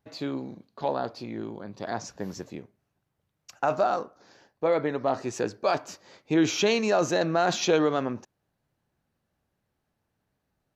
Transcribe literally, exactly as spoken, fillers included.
to call out to you and to ask things of you. Aval, but Rabbeinu Bachya says, but here's Sheni al zeh mashe ramam.